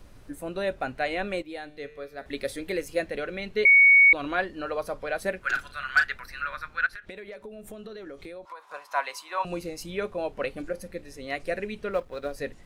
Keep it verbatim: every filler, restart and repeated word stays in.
el fondo de pantalla mediante pues la aplicación que les dije anteriormente. Normal no lo vas a poder hacer, con la foto normal de por sí no lo vas a poder hacer, pero ya con un fondo de bloqueo pues establecido muy sencillo, como por ejemplo este que te enseñé aquí arribito, lo podrás hacer.